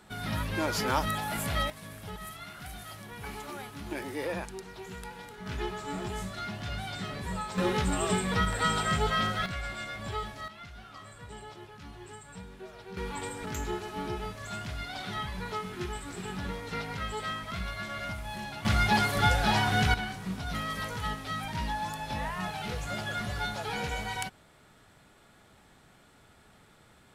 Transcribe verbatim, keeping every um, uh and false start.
No, it's not. Yeah.